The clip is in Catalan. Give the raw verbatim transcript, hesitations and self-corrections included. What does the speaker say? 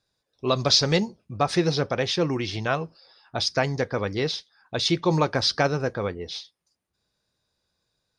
L'embassament va fer desaparèixer l'original estany de Cavallers, així com la cascada de Cavallers.